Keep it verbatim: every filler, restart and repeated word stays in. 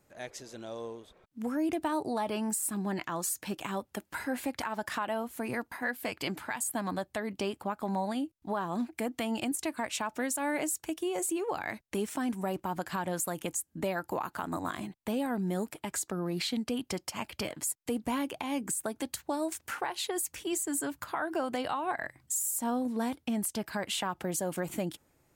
X's and O's. Worried about letting someone else pick out the perfect avocado for your perfect impress them on the third date guacamole? Well, good thing Instacart shoppers are as picky as you are. They find ripe avocados like it's their guac on the line. They are milk expiration date detectives. They bag eggs like the twelve precious pieces of cargo they are. So let Instacart shoppers overthink